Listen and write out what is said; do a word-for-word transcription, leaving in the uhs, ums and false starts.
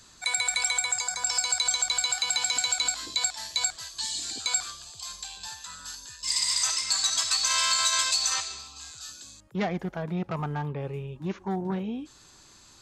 Ya, itu tadi pemenang dari giveaway